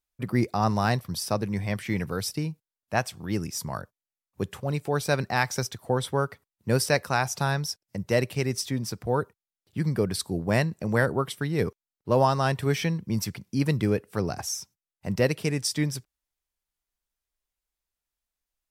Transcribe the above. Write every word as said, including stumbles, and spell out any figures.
degree online from Southern New Hampshire University? That's really smart. With twenty-four seven access to coursework, no set class times, and dedicated student support, you can go to school when and where it works for you. Low online tuition means you can even do it for less. And dedicated student support